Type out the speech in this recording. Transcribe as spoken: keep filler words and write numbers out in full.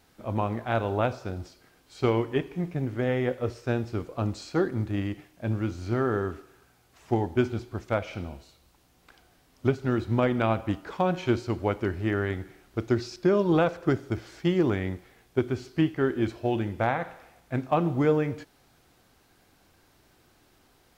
among adolescents. So it can convey a sense of uncertainty and reserve for business professionals. Listeners might not be conscious of what they're hearing, but they're still left with the feeling that the speaker is holding back and unwilling to